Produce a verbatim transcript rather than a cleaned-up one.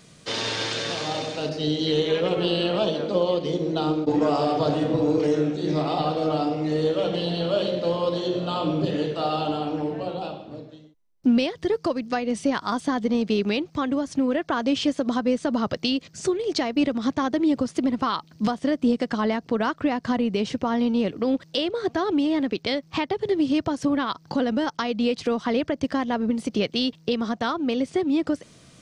एवमेव हितो दिन्नं पुरा परिपूरेन्ति सागरं एवमेव हितो दिन्नं भेतानं उपलभ्यति. මේ අතර කොවිඩ් වෛරසය ආසාදනය වීමෙන් පඬුවස් නුවර ප්‍රාදේශීය සභාවේ සභාපති සුනිල් ජයවීර මහතාද මිය ගොස් තිබෙනවා. වසර තිහක කාලයක් පුරා ක්‍රියාකාරී දේශපාලනයේ නියැලුණු ඒ මහතා මිය යන විට හැට වන විහේ පසු වුණා. කොළඹ ආයි ඩී එච් රෝහලේ ප්‍රතිකාර ලැබමින් සිටියදී ඒ මහතා මෙලෙස මිය ගොස්